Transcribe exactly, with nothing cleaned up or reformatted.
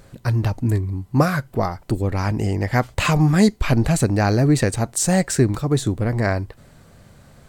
อันดับหนึ่งมากกว่าตัวร้านเองนะครับทำให้พันธสัญญาและวิสัยทัศน์แทรกซึมเข้าไปสู่พนักงาน